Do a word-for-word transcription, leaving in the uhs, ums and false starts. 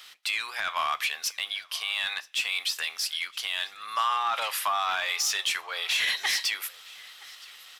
do have options, and you can change things. You can modify situations to